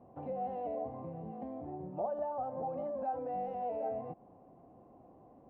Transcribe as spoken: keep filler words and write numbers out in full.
Mola wangu nisamehe.